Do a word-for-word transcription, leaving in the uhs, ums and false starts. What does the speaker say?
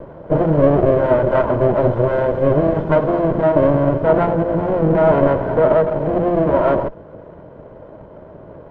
إنا بعض أزواجه حديثا فلما نبأت به